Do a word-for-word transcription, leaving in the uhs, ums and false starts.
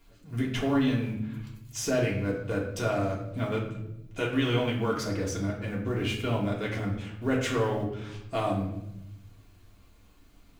Victorian setting that that uh, you know that that really only works, I guess, in a in a British film. That that kind of retro. Um,